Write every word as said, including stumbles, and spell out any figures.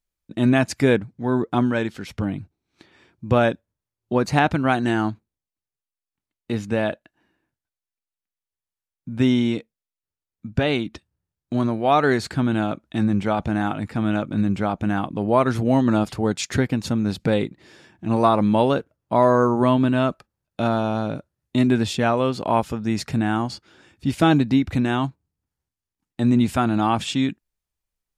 And that's good. We're I'm ready for spring. But what's happened right now is that the bait, when the water is coming up and then dropping out and coming up and then dropping out, the water's warm enough to where it's tricking some of this bait. And a lot of mullet are roaming up uh, into the shallows off of these canals. If you find a deep canal and then you find an offshoot,